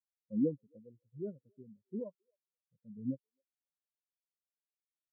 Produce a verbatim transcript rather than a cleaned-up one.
ביום שתבוא לשחזר, אתה תהיה בטוח, אתה באמת